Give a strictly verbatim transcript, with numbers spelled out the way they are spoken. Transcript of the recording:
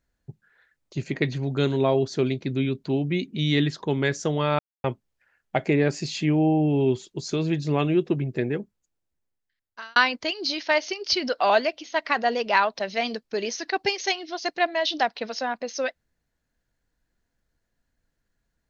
que fica divulgando lá o seu link do YouTube e eles começam a, a querer assistir os, os seus vídeos lá no YouTube, entendeu? Ah, entendi, faz sentido. Olha que sacada legal, tá vendo? Por isso que eu pensei em você pra me ajudar, porque você é uma pessoa